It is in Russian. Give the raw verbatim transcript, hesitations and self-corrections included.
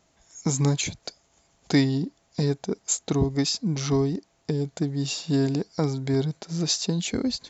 значит ты это строгость джой это веселье а сбер это застенчивость